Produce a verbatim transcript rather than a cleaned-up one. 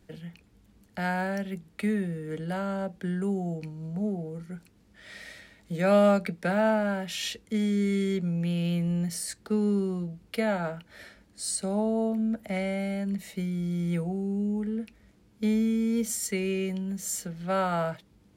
är gula blommor. Jag bärs i min skugga som en fiol i sin svarta